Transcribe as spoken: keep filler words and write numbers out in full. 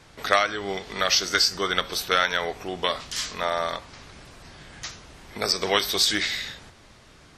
Kraljevu na šezdeset godina postojanja ovog kluba, na, na zadovoljstvo svih